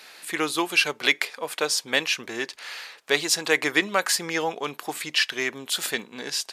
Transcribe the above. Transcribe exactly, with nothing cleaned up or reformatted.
philosophischer Blick auf das Menschenbild, welches hinter Gewinnmaximierung und Profitstreben zu finden ist.